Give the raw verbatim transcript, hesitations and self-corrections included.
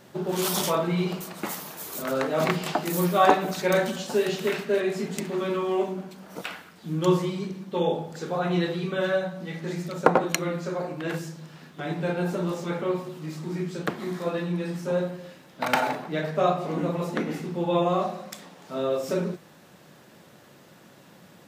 Pomocí padlých. Já bych možná jen kratičce ještě k té věci připomenul. Mnozí to třeba ani nevíme, někteří jsme se na to dívali třeba i dnes. Na internet jsem zaslechl v diskuzi před tím kladením měsíce, jak ta fronta vlastně postupovala. Jsem